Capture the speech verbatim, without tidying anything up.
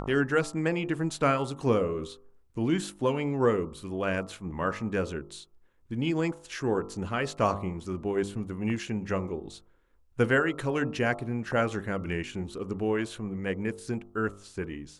They were dressed in many different styles of clothes, the loose flowing robes of the lads from the Martian deserts, the knee-length shorts and high stockings of the boys from the Venusian jungles, the vari-colored jacket and trouser combinations of the boys from the magnificent Earth cities.